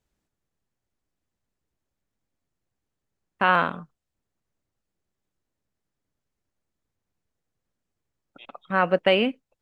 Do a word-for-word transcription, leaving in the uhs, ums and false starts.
हाँ हाँ बताइए।